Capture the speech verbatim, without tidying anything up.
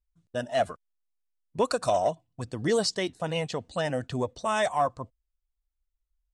than ever. Book a call with the Real Estate Financial Planner to apply our